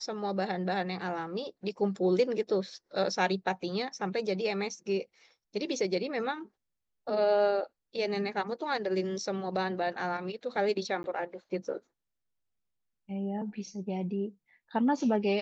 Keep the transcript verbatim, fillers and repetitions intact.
semua bahan-bahan yang alami dikumpulin gitu uh, saripatinya sampai jadi M S G. Jadi bisa jadi memang uh, ya nenek kamu tuh ngandelin semua bahan-bahan alami itu kali dicampur aduk gitu. Ya, ya bisa jadi. Karena sebagai